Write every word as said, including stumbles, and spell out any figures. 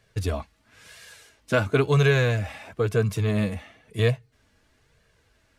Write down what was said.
그죠? 자, 그럼 오늘의 벌전진의 예?